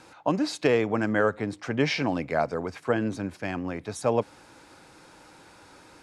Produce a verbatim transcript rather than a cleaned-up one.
On this day, when Americans traditionally gather with friends and family to celebrate